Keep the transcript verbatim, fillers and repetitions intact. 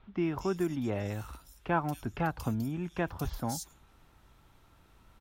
Des Redelières, quarante-quatre mille quatre cents